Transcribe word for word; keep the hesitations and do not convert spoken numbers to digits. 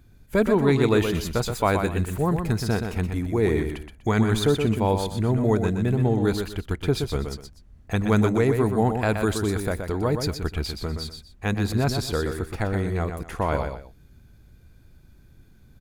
Federal regulations specify that informed consent can be waived when research involves no more than minimal risk to participants, and when the waiver won't adversely affect the rights of participants and is necessary for carrying out the trial.